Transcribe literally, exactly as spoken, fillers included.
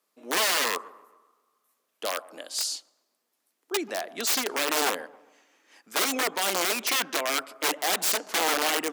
were darkness. Read that. You'll see it right in there. They were by nature dark and absent from the light of